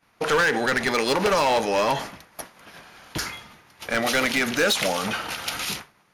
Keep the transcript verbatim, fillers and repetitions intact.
Already, but we're going to give it a little bit of olive oil, and we're going to give this one